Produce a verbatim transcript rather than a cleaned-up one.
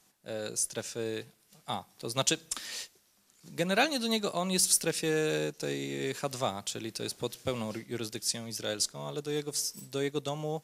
strefy A. To znaczy, generalnie do niego on jest w strefie tej H dwa, czyli to jest pod pełną jurysdykcją izraelską, ale do jego, do jego domu